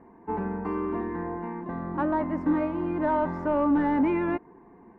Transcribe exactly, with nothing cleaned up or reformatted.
Our life is made of so many